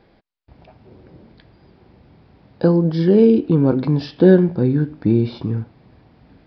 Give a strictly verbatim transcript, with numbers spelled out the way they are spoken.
элджей и моргенштерн поют песню